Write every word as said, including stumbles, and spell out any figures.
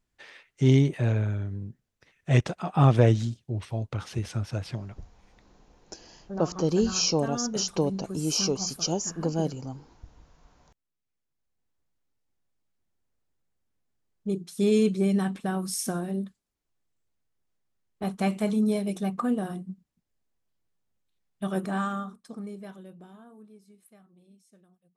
et euh, être envahi, au fond, par ces sensations-là. Повтори еще раз что-то еще сейчас говорила. Les pieds bien à plat au sol, la tête alignée avec la colonne, le regard tourné vers le bas ou les yeux fermés selon le